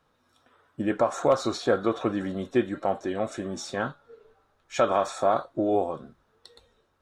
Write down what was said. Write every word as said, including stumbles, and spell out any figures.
Il est parfois associé à d'autres divinités du panthéon phénicien, Shadrapha ou Horon.